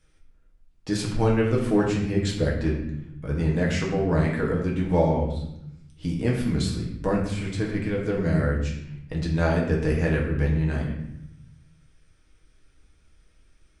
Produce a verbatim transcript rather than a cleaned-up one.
Disappointed of the fortune he expected by the inexorable rancor of the Duvals, he infamously burnt the certificate of their marriage and denied that they had ever been united.